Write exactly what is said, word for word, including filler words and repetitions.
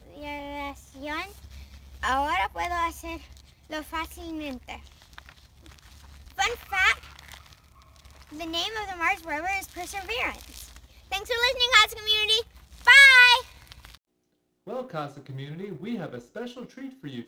violación. Ahora puedo hacerlo fácilmente. Fun fact, the name of the Mars rover is Perseverance. Thanks for listening, CASA community. Bye! Well, CASA community, we have a special treat for you